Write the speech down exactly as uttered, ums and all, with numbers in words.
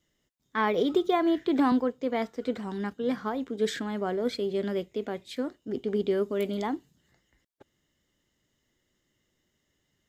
আর এইদিকে আমি একটু ঢং করতে ব্যস্ত, একটু ঢং না করলে হয় পুজোর সময় বলো, সেই জন্য দেখতেই পাচ্ছ একটু ভিডিও করে নিলাম।